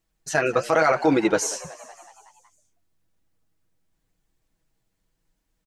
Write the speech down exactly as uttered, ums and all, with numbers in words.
مثلا بتفرج على كوميدي بس.